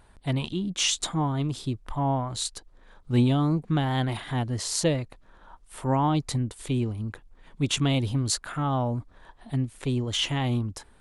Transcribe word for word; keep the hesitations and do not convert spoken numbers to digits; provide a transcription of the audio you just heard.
and each time he passed, the young man had a sick, frightened feeling, which made him scowl and feel ashamed.